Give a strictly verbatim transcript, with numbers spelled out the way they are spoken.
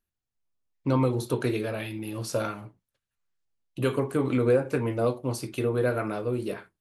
No me gustó que llegara N, o sea, yo creo que lo hubieran terminado como si quiero hubiera ganado y ya.